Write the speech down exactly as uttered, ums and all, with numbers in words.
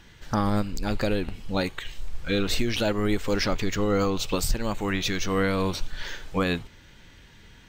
Um, I've got a like a huge library of Photoshop tutorials plus Cinema four D tutorials with